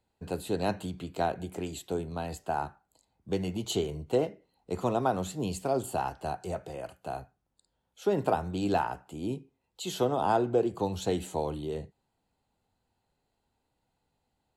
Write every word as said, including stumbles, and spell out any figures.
presentazione atipica di Cristo in maestà, benedicente e con la mano sinistra alzata e aperta. Su entrambi i lati ci sono alberi con sei foglie.